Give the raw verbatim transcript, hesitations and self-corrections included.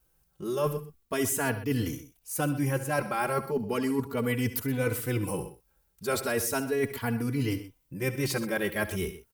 Love पैसा डिल्ली सन् दुई हजार बाह्रको बलिउड कमेडी थ्रिलर फिल्म हो जसलाई सञ्जय खान्डुरीले निर्देशन गरेका थिए।